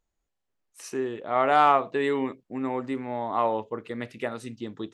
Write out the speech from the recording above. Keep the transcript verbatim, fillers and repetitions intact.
Sí, ahora te digo un- uno último a vos, porque me estoy quedando sin tiempo y